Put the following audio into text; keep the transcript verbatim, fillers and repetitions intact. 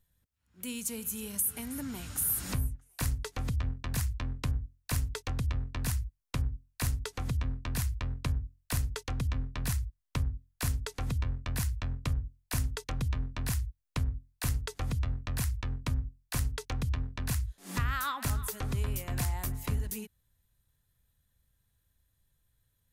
D J Diaz in the mix.